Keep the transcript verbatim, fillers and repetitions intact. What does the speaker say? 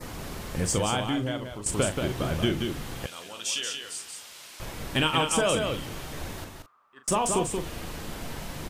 And so, and so I do I have a perspective. perspective. I do. I do. And I want to share this. And, I, and I'll, I'll tell you, you, it's also, also